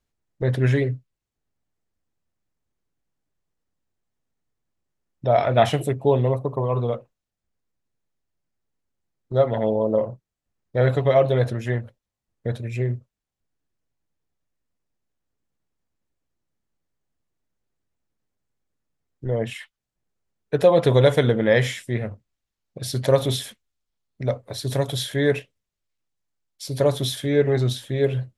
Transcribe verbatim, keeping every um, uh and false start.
نيتروجين. ده ده عشان في الكون، انما في كوكب الارض لا. لا ما هو لا، يعني كوكب الارض نيتروجين. نيتروجين. ماشي. ايه طبقة الغلاف اللي بنعيش فيها؟ الستراتوسف لا الستراتوسفير. ستراتوسفير، ميزوسفير،